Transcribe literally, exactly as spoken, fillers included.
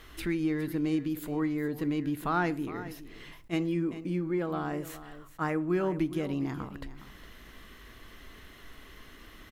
three years, it may be four years, it may be five years, and you, you realize, I will be getting out.